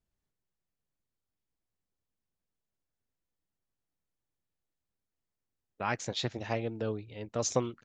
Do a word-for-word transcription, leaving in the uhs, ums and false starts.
بالعكس، انا شايف ان دي حاجه جامده قوي. يعني انت اصلا